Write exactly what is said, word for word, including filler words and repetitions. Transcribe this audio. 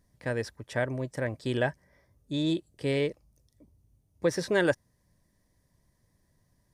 de escuchar, muy tranquila y que pues es una de las